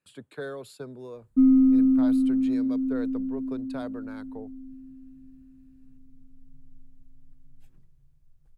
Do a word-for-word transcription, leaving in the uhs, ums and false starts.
Pastor Carol Cymbala and Pastor Jim up there at the Brooklyn Tabernacle.